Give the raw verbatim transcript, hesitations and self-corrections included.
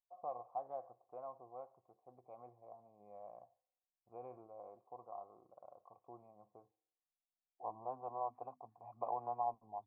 أكتر حاجة كنت بتعملها وأنت صغير كنت بتحب تعملها يعني آه، غير ال- الفرجة على الكرتون يعني وكده؟ والله زي ما أنا قلت لك كنت بحب أوي إن أنا أقعد مع